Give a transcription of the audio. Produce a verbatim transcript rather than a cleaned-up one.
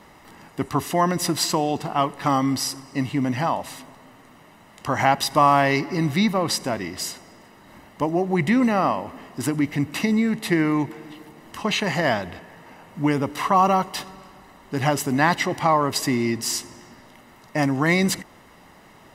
the performance of soul to outcomes in human health, perhaps by in vivo studies. But what we do know is that we continue to push ahead with a product that has the natural power of seeds and Rain's